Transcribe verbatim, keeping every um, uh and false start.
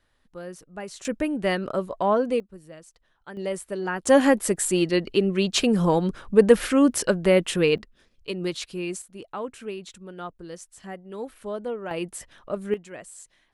by stripping them of all they possessed, unless the latter had succeeded in reaching home with the fruits of their trade, in which case the outraged monopolists had no further rights of redress,